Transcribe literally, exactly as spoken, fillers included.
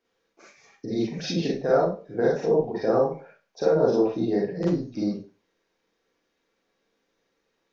Deg temsikt-a, tban tṛubut-a d tanaẓurt gar ayeddid.